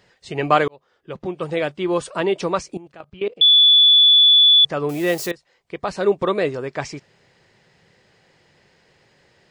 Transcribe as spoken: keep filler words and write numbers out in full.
Sin embargo, los puntos negativos han hecho más hincapié en estadounidenses que pasan un promedio de casi